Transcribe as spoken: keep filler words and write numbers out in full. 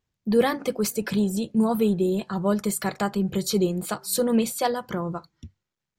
Durante queste crisi nuove idee, a volte scartate in precedenza, sono messe alla prova.